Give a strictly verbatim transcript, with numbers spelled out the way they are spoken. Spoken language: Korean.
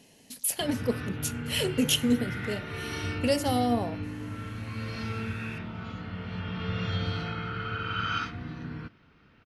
사는 것 같은 느낌이었는데 그래서